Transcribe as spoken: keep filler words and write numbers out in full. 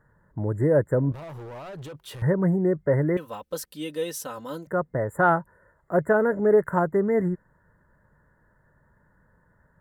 मुझे अचंभा हुआ जब छह महीने पहले वापस किए गए सामान का पैसा अचानक मेरे खाते में रि